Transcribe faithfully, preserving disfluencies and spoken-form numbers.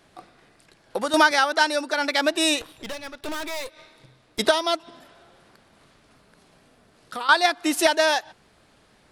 ඔබතුමාගේ අවධානය යොමු කරන්න කැමති ඉතින් ඔබතුමාගේ ඊටමත් කාලයක් තිස්සේ අද